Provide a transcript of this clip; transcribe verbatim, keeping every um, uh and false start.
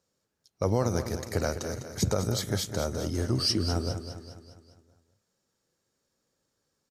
La vora d'aquest cràter està desgastada i erosionada.